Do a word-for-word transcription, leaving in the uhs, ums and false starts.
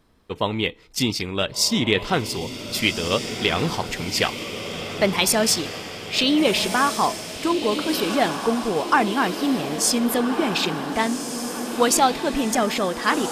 各方面进行了系列探索，取得良好成效。本台消息，十一月十八号，中国科学院公布二零二一年新增院士名单，我校特聘教授塔里